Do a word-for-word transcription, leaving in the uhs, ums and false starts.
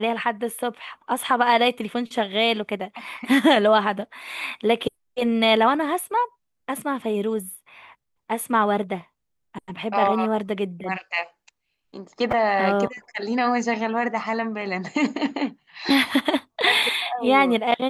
ليها لحد الصبح، اصحى بقى الاقي التليفون شغال وكده لوحده. لكن لو انا هسمع، اسمع فيروز، اسمع وردة. انا بحب اغاني اه، وردة جدا. وردة. انت كده كده اه. تخلينا هو شغال وردة حالا بالا. بحب يعني قوي. الاغاني